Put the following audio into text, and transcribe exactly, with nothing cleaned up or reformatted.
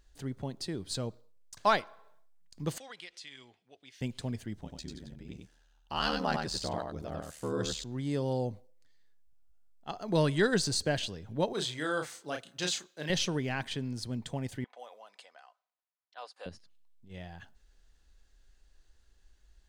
three point two. So, all right, before we get to what we think twenty-three point two is going to be, I would like to start with our first real, uh, well, yours especially. What was your, like, just initial reactions when twenty-three point one came out? I was pissed. Yeah.